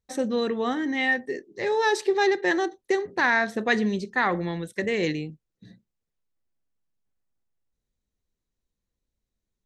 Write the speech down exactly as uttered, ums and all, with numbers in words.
do Oruan, né? Eu acho que vale a pena tentar. Você pode me indicar alguma música dele?